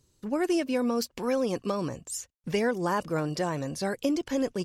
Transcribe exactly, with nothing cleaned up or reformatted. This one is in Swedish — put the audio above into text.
Worthy of your most brilliant moments. Their lab-grown diamonds are independently